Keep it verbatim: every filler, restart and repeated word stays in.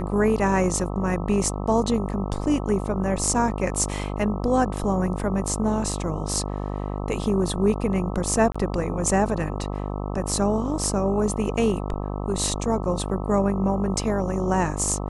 great eyes of my beast bulging completely from their sockets and blood flowing from its nostrils. That he was weakening perceptibly was evident, but so also was the ape, whose struggles were growing momentarily less.